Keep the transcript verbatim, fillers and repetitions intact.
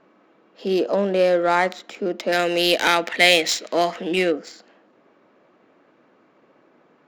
He only writes to tell me our plans of news.